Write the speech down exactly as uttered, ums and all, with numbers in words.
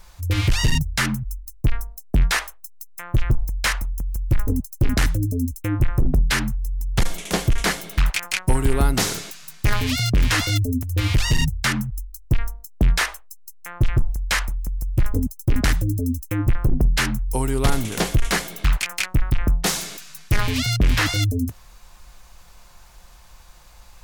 Audiolando. Audiolando.